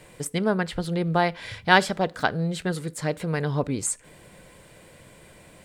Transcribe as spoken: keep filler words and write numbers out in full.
Das nehmen wir manchmal so nebenbei. Ja, ich habe halt gerade nicht mehr so viel Zeit für meine Hobbys.